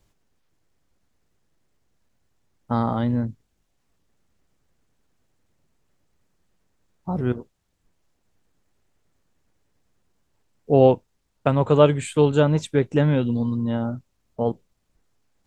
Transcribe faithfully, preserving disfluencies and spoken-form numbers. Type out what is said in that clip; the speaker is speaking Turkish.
Ha, aynen. Harbi o ben o kadar güçlü olacağını hiç beklemiyordum onun ya. Ol-